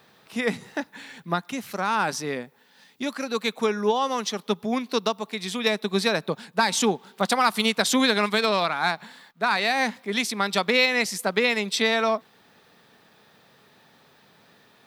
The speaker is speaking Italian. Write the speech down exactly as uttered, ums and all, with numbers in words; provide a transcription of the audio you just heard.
Che, ma che frase! Io credo che quell'uomo a un certo punto, dopo che Gesù gli ha detto così, ha detto: dai, su, facciamola finita subito che non vedo l'ora, eh. Dai, eh, che lì si mangia bene, si sta bene in cielo.